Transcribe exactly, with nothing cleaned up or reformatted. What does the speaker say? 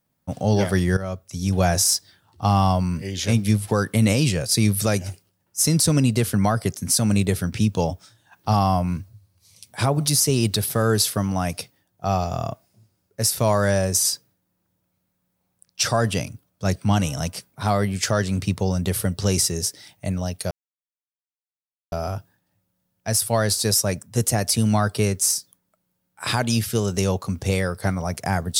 all yeah. over Europe, the U S, um, Asia. And you've worked in Asia. So you've like yeah. seen so many different markets and so many different people. Um, how would you say it differs from like, uh, as far as charging, like money, like how are you charging people in different places? And like, uh, uh, as far as just like the tattoo markets, how do you feel that they all compare kind of like average